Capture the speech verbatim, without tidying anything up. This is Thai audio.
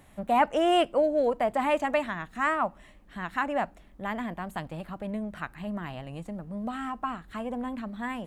แก๊ปอีกโอ้โหแต่จะให้ฉันไปหาข้าวหาข้าวที่แบบร้านอาหารตามสั่งจะให้เขาไปนึ่งผักให้ใหม่อะไรเงี้ยฉันแบบมึงบ้าป่ะใครก็จะนั่งทำให้